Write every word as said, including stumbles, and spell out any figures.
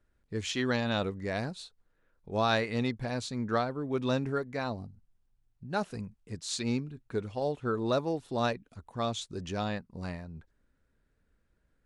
If she ran out of gas, why, any passing driver would lend her a gallon. Nothing, it seemed, could halt her level flight across the giant land.